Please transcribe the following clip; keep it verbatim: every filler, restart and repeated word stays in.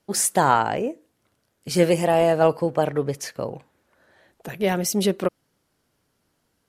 Ustáj, že vyhraje Velkou Pardubickou. Tak já myslím, že pro